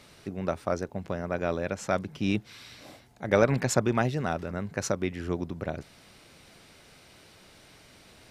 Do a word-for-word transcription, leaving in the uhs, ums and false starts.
segunda fase acompanhando a galera, sabe que a galera não quer saber mais de nada, né? Não quer saber de jogo do Brasil.